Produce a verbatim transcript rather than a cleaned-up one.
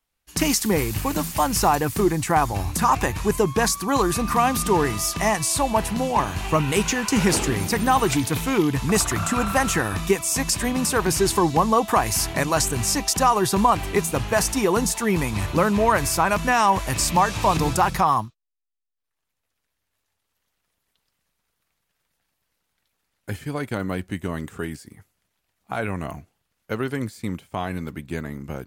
Tastemade for the fun side of food and travel. Topic with the best thrillers and crime stories. And so much more. From nature to history, technology to food, mystery to adventure. Get six streaming services for one low price. At less than six dollars a month, it's the best deal in streaming. Learn more and sign up now at smart bundle dot com. I feel like I might be going crazy. I don't know. Everything seemed fine in the beginning, but